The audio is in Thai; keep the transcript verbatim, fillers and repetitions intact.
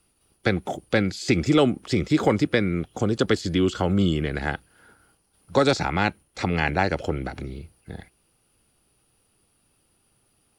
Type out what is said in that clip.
เป็นเป็นสิ่งที่เราสิ่งที่คนที่เป็นคนที่จะไป seduce เขามีเนี่ยนะฮะก็จะสามารถทำงานได้กับคนแบบนี้นะ